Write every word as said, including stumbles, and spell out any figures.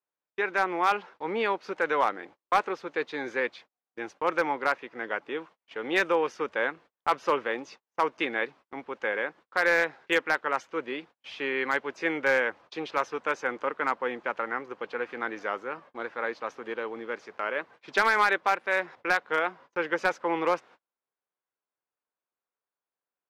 pierde anual o mie opt sute de oameni, patru sute cincizeci din spor demografic negativ și o mie două sute absolvenți sau tineri în putere, care fie pleacă la studii și mai puțin de cinci la sută se întorc înapoi în Piatra Neamț după ce le finalizează, mă refer aici la studiile universitare, și cea mai mare parte pleacă să-și găsească un rost